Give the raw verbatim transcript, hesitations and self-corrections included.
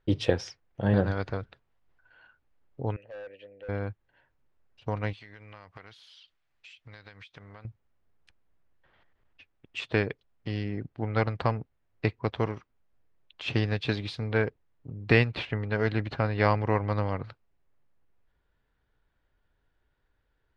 İçeceğiz. Yani Aynen. evet evet. Onun haricinde sonraki gün ne yaparız? İşte ne demiştim ben? İşte e, bunların tam ekvator şeyine çizgisinde Daintree mi ne öyle bir tane yağmur ormanı vardı.